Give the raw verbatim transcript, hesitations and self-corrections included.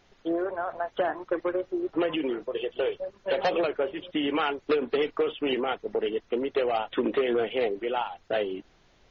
หิวเนาะอาจารย์ก็บ่ได้ดีมาอยู่นี่บ่ได้เฮ็ดเลยแต่พักหลังก็สิบสี่มาเริ่มไปเฮ็ด grocery มาก็บ่ได้เฮ็ดก็มีแต่ว่าทุ่มเทเงินแห้งเวลาใส่